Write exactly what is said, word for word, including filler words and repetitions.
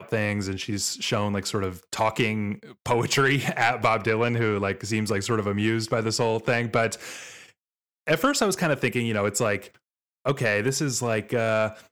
things, and she's shown like sort of talking poetry at Bob Dylan, who like seems like sort of amused by this whole thing. But at first I was kind of thinking, you know, it's like, okay, this is like uh